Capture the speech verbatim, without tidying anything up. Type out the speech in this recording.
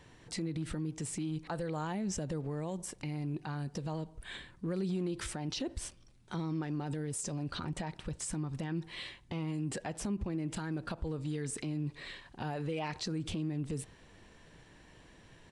Opportunity for me to see other lives, other worlds, and uh, develop really unique friendships. Um, my mother is still in contact with some of them. And at some point in time, a couple of years in, uh, they actually came and visited.